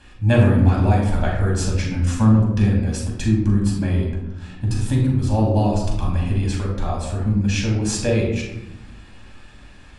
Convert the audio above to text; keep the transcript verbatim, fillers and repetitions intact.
Never in my life had I heard such an infernal din as the two brutes made, and to think it was all lost upon the hideous reptiles for whom the show was staged.